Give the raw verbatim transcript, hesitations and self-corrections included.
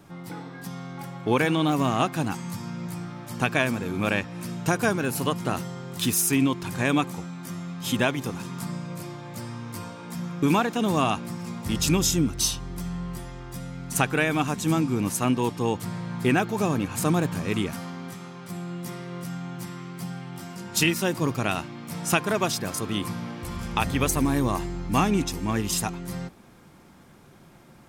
俺の名は赤名。高山で生まれ高山で育った生粋の高山っ子、飛騨人だ。生まれたのは一ノ新町。桜山八幡宮の参道と江名湖川に挟まれたエリア。小さい頃から桜橋で遊び、秋葉様へは毎日お参りした。